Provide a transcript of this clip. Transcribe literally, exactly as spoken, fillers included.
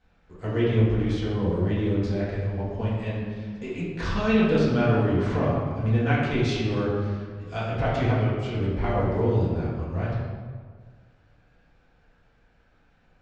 a radio producer or a radio exec at one point, and it, it kind of doesn't matter where you're from. I mean, in that case, you're, uh, in fact, you have a sort of empowered role in that one, right?